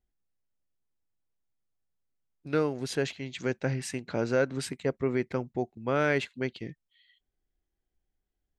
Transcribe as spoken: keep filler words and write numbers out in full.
Não, você acha que a gente vai estar recém-casado? Você quer aproveitar um pouco mais? Como é que é?